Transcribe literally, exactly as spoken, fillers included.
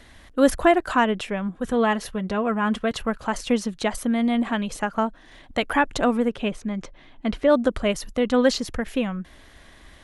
It was quite a cottage room, with a lattice window, around which were clusters of jessamine and honeysuckle that crept over the casement and filled the place with their delicious perfume.